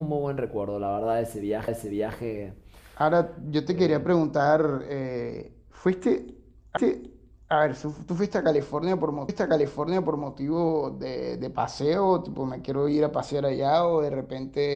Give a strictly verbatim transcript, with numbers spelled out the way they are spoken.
un muy buen recuerdo, la verdad, ese viaje, ese viaje. Ahora, yo te quería eh, preguntar, eh, ¿fuiste, fuiste- a ver, ¿tú tú fuiste a California por, mo- fuiste a California por motivo de, de paseo? Tipo, me quiero ir a pasear allá o de repente